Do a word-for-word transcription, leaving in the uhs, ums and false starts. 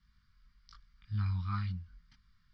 Lau rein!